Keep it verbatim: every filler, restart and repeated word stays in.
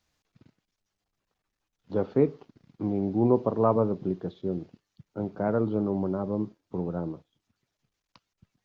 De fet, ningú no parlava d'aplicacions, encara els anomenàvem programes.